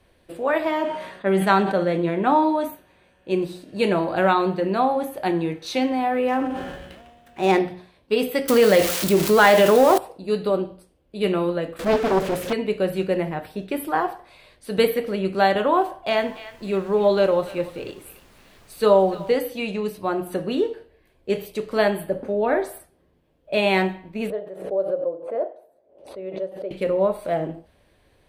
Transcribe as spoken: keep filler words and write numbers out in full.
Forehead, horizontal in your nose, in, you know, around the nose, on your chin area. And basically, like, you glide it off. You don't, you know, like, rip it off your skin because you're gonna have hickeys left. So basically, you glide it off and you roll it off your face. So this you use once a week. It's to cleanse the pores. And these are disposable tips. So you just take it off and